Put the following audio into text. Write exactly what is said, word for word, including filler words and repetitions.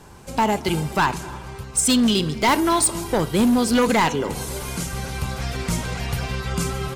Para triunfar, sin limitarnos, podemos lograrlo.